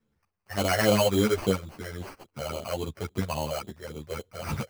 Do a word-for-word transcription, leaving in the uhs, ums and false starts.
Had I had all the other seven cities, uh, I would have put them all out together. But uh,